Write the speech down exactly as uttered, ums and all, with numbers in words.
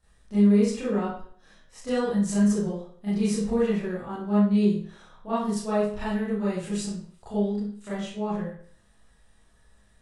They raised her up, still insensible, and he supported her on one knee, while his wife pattered away for some cold, fresh water.